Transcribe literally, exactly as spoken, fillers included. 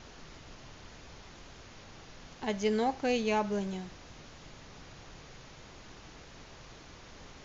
одинокая яблоня